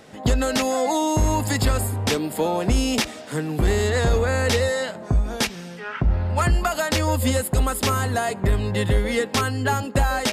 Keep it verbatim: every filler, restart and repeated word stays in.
You don't know who fi just them phony and where where they. One bag of new face come a smile like them did the rate man long time.